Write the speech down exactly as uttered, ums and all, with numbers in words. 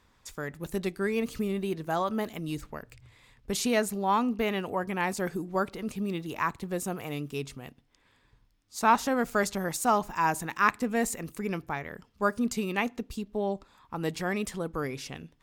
Oxford with a degree in community development and youth work, but she has long been an organizer who worked in community activism and engagement. Sasha refers to herself as an activist and freedom fighter, working to unite the people on the journey to liberation.